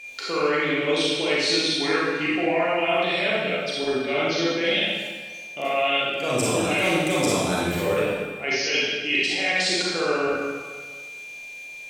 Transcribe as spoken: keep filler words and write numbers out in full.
occurring in those places where people aren't allowed to have guns, where guns are banned. Uh, guns aren't guns aren't mandatory. I said the attacks occur